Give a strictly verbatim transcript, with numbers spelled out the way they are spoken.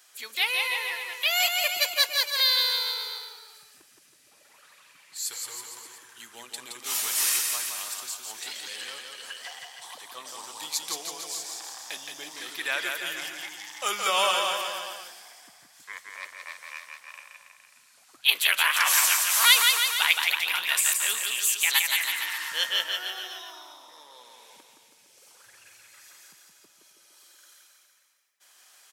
So, you want to know the way of my master's haunted lair? Click on one of these doors, and you may make it out of here alive. Enter the house of fright by clicking on the spooky skeleton.